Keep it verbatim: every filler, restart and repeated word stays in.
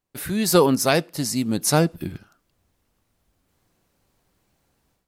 Füße und salbte sie mit Salböl.